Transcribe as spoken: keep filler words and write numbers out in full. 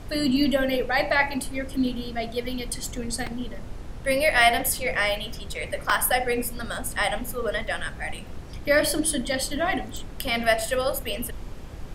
food you donate right back into your community by giving it to students that need it. Bring your items to your I N E teacher. The class that brings in the most items will win a donut party. Here are some suggested items. Canned vegetables, beans,